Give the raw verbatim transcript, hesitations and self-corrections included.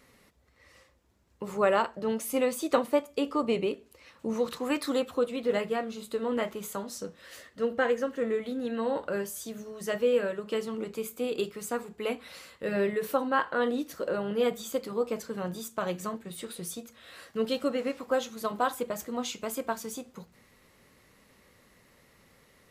Voilà, donc c'est le site en fait Ecobébé, où vous retrouvez tous les produits de la gamme justement Natessence. Donc par exemple le liniment, euh, si vous avez euh, l'occasion de le tester et que ça vous plaît, euh, le format un litre, euh, on est à dix-sept euros quatre-vingt-dix par exemple sur ce site. Donc Ecobébé, pourquoi je vous en parle, c'est parce que moi je suis passée par ce site pour